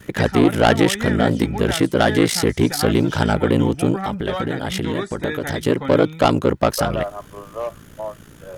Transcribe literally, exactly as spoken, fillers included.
खातीर राजेश खन्नान दिग्दर्शीत राजेश सेठीक सलीम खानाकडेन वचून आपल्याकडेन आशिल्ल्या पटकथाचेर परत काम करपाक सांगलें.